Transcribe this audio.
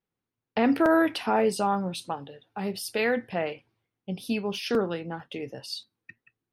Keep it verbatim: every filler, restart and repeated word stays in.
Emperor Taizong responded, I have spared Pei, and he will surely not do this.